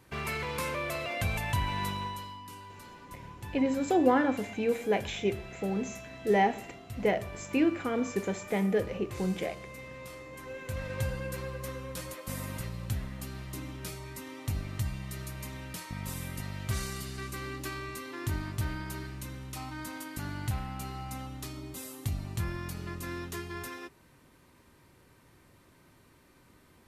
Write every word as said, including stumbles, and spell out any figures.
It is also one of a few flagship phones left that still comes with a standard headphone jack.